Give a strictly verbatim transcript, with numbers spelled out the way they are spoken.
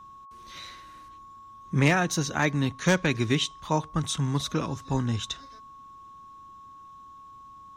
Mehr als das eigene Körpergewicht braucht man zum Muskelaufbau nicht.